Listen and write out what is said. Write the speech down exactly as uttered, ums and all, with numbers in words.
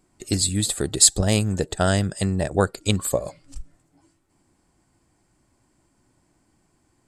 is used for displaying the time and network info.